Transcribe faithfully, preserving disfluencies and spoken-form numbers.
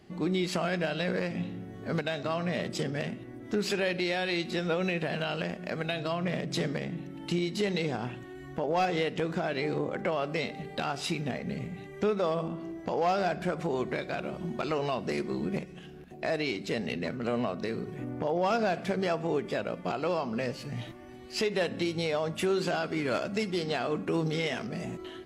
ကူညီဆောင်ရတာလည်းပဲအမှန်တန်ကောင်းတဲ့အခြင်းပဲသူစရတရားတွေကျင့်သုံးနေထိုင်တာလည်းအမှန်တန်ကောင်းတဲ့အခြင်းပဲဒီအခြင်းတွေဟာဘဝရဲ့ဒုက္ခတွေကိုအတော်အသင့်တားဆီးနိုင်တယ်သို့တော့ဘဝကထွက်ဖို့အတွက်ကတော့မလုံလောက်သေးဘူးတဲ့အဲ့ဒီအခြင်းတွေလည်းမလုံလောက်သေးဘူးဘဝကထွက်မြောက်ဖို့ကြတော့ဘာလို့အောင်လဲဆိုရင်စိတ်ဓာတ်တည်ငြိမ်အောင်ကြိုးစားပြီးတော့အသိပညာကိုတိုးမြင့်ရမယ်